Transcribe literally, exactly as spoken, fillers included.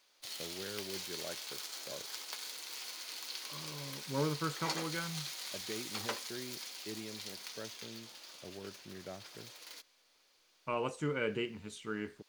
So where would you like to start? Uh, what were the first couple again? A date in history, idioms and expressions, a word from your doctor. Uh, let's do a date in history